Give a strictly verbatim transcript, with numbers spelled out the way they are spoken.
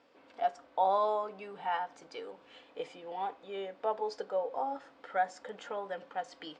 That's all you have to do. If you want your bubbles to go off, press Control, then press B.